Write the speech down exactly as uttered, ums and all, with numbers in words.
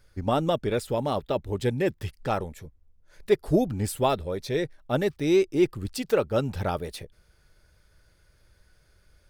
વિમાનમાં પીરસવામાં આવતા ભોજનને ધિક્કારું છું. તે ખૂબ નિસ્વાદ હોય છે અને તે એક વિચિત્ર ગંધ ધરાવે છે.